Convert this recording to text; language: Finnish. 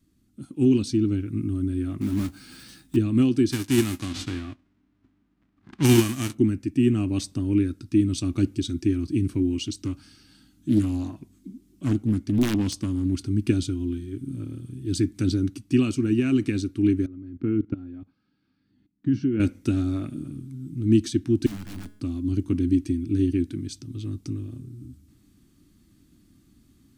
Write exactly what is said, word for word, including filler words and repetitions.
Oula Silvernoinen ja nämä. Ja me oltiin siellä Tiinan kanssa ja Oulan argumentti Tiinaa vastaan oli, että Tiina saa kaikki sen tiedot Infowarsista ja argumentti mua vastaan, mä en muista mikä se oli. Ja sitten sen tilaisuuden jälkeen se tuli vielä meidän pöytään ja kysyi, että no, miksi Putin ottaa Marko De Wittin leiriytymistä. Mä sanoin, että no,